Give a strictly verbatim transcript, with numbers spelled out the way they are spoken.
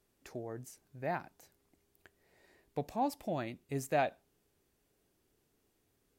towards that. But Paul's point is that